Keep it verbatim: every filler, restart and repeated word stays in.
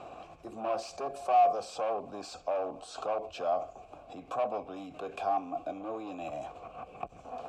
If my stepfather sold this old sculpture, he'd probably become a millionaire.